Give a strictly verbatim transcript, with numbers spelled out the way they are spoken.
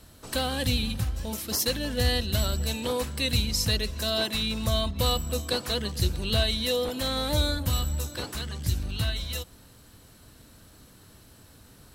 कारी ऑफिसर रे लाग नौकरी सरकारी, माँ बाप का कर्ज भुलाइयो ना, बाप का कर्ज